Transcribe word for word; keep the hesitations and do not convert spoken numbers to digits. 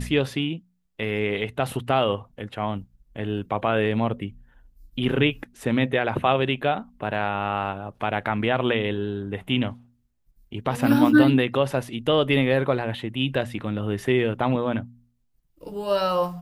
sí o sí eh, está asustado el chabón, el papá de Morty. Y Rick se mete a la fábrica para, para cambiarle el destino. Y pasan un montón de cosas y todo tiene que ver con las galletitas y con los deseos. Está muy bueno. Wow.